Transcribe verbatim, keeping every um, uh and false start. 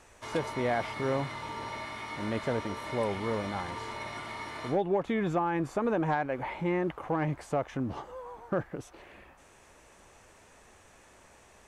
sifts the ash through and makes everything flow really nice. The World War Two designs, some of them had like hand crank suction blowers.